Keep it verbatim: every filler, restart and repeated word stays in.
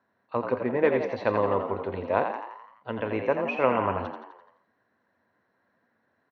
El que a primera vista sembla una oportunitat, en realitat no serà una amenaça.